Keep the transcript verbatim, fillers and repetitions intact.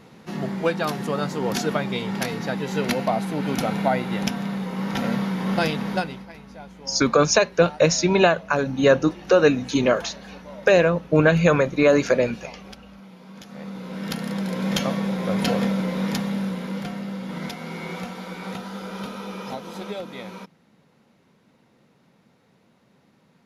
我不会这样做，但是我示范给你看一下，就是我把速度转快一点，嗯，让你让你看一下说。Su concepto es similar al viaducto del G-Nord, pero una geometría diferente. 好，转错了。好，这是六点。